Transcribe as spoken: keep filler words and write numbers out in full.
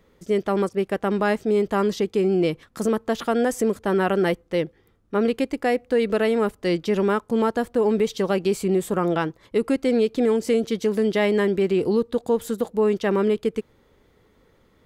Президент Алмазбек Атамбаев менен тааныш экенини, кызматташканына сыймыктанарын айтты. Мамлекеттик айыптоо Ибраимовду жыйырма, Кулматовду он беш жылга кесүүнү суранган. Өкөт эми эки миң он сегизинчи жылдын жайынан бери улуттук коопсуздук боюнча мамлекеттик